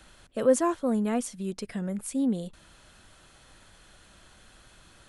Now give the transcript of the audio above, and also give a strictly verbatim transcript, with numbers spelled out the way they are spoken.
It was awfully nice of you to come and see me.